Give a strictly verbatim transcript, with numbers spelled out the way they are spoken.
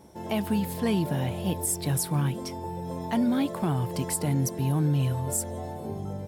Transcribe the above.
Every flavour hits just right, and my craft extends beyond meals.